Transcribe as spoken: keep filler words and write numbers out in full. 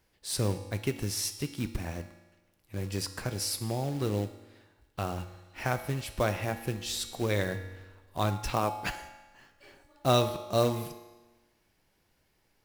So I get this sticky pad and I just cut a small little uh, half inch by half inch square on top of of